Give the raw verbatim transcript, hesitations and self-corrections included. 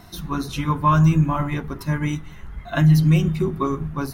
was Giovanni Maria Botteri and his main pupil was